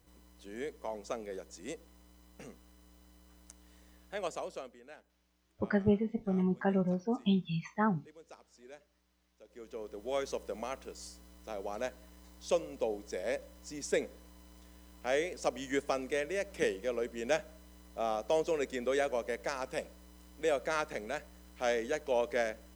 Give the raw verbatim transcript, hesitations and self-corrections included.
主降生嘅日子。喺我手上邊咧 Pocas veces se pone muy caluroso en Jamestown. 呢本雜誌咧就叫做 The Voice of the Martyrs， 就係話咧殉道者之聲。喺十二月份嘅呢一期嘅裏邊咧，啊當中你見到有一個嘅家庭，呢、這個家庭咧係一個嘅